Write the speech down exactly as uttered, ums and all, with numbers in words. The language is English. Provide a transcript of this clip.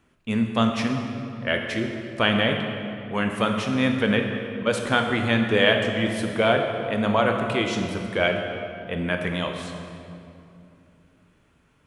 In function, actu, finite, or in function infinite, must comprehend the attributes of God and the modifications of God, and nothing else.